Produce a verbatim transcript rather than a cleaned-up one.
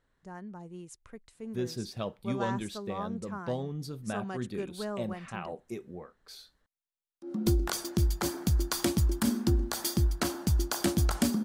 done by these pricked fingers. This has helped you understand the bones of MapReduce and how it works.